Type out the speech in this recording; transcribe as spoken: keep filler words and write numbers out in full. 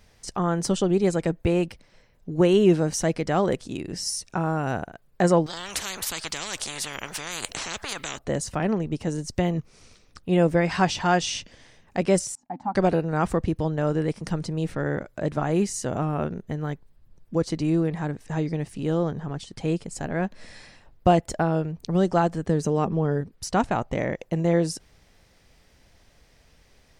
on social media as like a big wave of psychedelic use. Uh, as a long-time psychedelic user, I'm very happy about this finally, because it's been, you know, very hush-hush. I guess I talk about it enough where people know that they can come to me for advice um, and like what to do and how to how you're going to feel and how much to take, et cetera. But um, I'm really glad that there's a lot more stuff out there, and there's